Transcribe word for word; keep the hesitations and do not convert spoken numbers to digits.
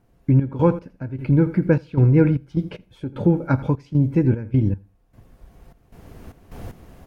Une grotte avec une occupation néolithique se trouve à proximité de la ville.